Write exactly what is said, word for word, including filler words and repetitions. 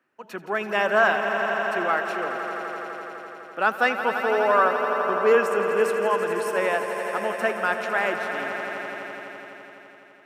to bring that up to our children. But I'm thankful for the wisdom of this woman who said, I'm going to take my tragedy